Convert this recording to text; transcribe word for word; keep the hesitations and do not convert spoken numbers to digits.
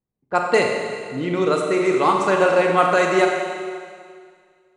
ಕತ್ತೆ, ನೀನು ರಸ್ತೆಲಿ ರಾಂಗ್ ಸೈಡಲ್ಲಿ ರೈಡ್ ಮಾಡ್ತಾ ಇದೀಯ.